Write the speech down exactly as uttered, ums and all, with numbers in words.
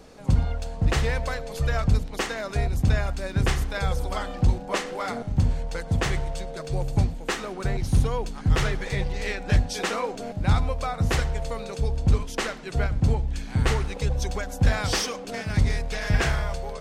You can't bite my style, cause my style ain't a style that is a style, so I can go buck wild. Bet you figured you got more funk for flow, it ain't so. Flavor in your ear, let you know. Now I'm about a second from the hook, look, scrap your rap book before you get your wet style shook. Can I get down?